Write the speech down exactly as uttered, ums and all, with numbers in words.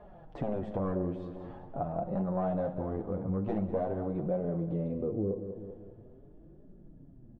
two new starters uh, in the lineup, and we're, and we're getting better. We get better every game, but we're